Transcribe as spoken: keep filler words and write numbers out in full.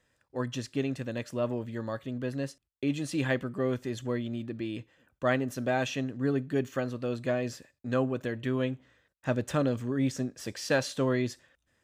or just getting to the next level of your marketing business, agency hypergrowth is where you need to be. Brian and Sebastian, really good friends with those guys, know what they're doing, have a ton of recent success stories.